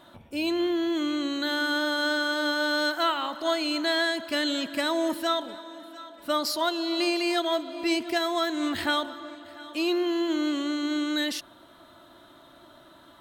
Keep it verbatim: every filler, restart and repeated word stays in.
إنا أعطيناك الكوثر فصل لربك وانحر إن